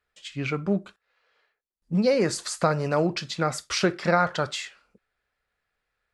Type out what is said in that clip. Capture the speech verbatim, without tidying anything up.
że Bóg nie jest w stanie nauczyć nas przekraczać